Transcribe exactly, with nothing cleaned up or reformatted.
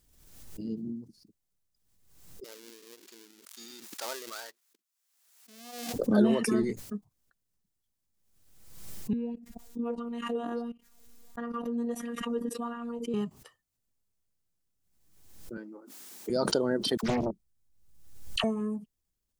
إمم. يعني يمكن في تملّي معاك. ألومك ليه؟ برضه من الحلوة أنا برضه من الناس اللي بتحب تسمع لعمرو دياب. أيوه، إيه أكتر أغنية بتحبها؟ آآ